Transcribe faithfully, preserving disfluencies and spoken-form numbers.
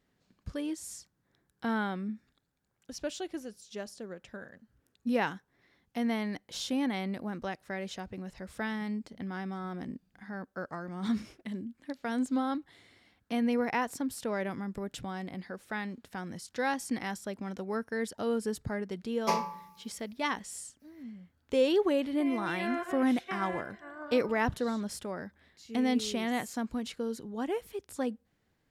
please. Um, especially because it's just a return. Yeah. And then Shannon went Black Friday shopping with her friend and my mom and her, or our mom and her friend's mom. And they were at some store, I don't remember which one, and her friend found this dress and asked like one of the workers, oh, is this part of the deal? She said yes. Mm. They waited in line for an hour. It wrapped around the store. Jeez. And then Shannon at some point, she goes, what if it's like